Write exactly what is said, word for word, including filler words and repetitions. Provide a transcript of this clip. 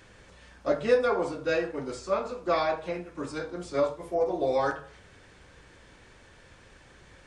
Again, there was a day when the sons of God came to present themselves before the Lord.